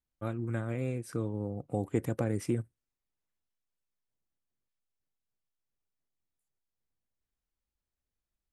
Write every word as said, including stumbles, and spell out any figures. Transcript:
alguna vez o, o qué te ha parecido?